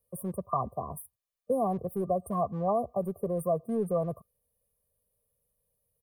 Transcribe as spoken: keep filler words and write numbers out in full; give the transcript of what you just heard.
listen to podcasts. And if you'd like to help more educators like you join the